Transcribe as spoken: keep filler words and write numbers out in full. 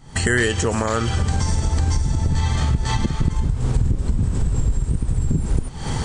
Period, Jomon.